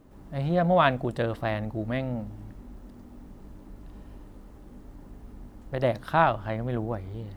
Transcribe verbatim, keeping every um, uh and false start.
ไอ้เหี้ยเมื่อวานกูเจอแฟนกูแม่งไปแดกข้าวใครก็ไม่รู้ไอ้เหี้ย